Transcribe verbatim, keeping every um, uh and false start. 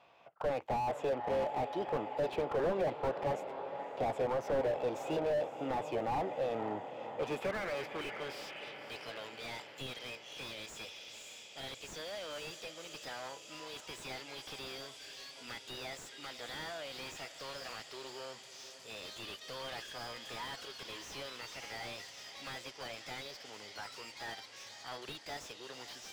Conectada siempre aquí con Hecho en Colombia, el podcast que hacemos sobre el cine nacional en el Sistema de Medios Públicos de Colombia, R T V C. Para el episodio de hoy tengo un invitado muy especial, muy querido, Matías Maldonado. Él es actor, dramaturgo, eh, director, ha actuado en teatro, televisión, una carrera de más de cuarenta años, como nos va a contar ahorita. Seguro muchos